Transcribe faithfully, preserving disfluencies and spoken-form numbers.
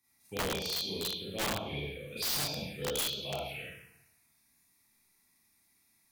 was, was provided a second burst of laughter.